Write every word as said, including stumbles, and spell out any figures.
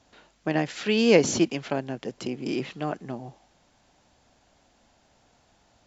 When I free I sit in front of the T V if not no